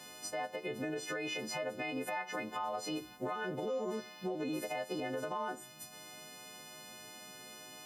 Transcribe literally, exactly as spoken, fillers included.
that the administration's head of manufacturing policy, Ron Bloom, will leave at the end of the month.